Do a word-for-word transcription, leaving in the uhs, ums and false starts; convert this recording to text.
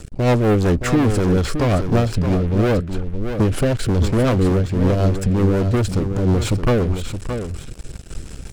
While there is a truth in this thought not to be overlooked, the effects must now be recognized to be more distant than was supposed.